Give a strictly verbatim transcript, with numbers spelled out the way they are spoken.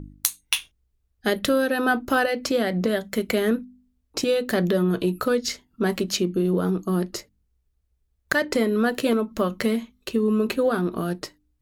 Ature ma pote tye adek keken tye ka dongo i koc ma kicibo i wang ot. Katen ma kine opoke ki umo ki wang ot.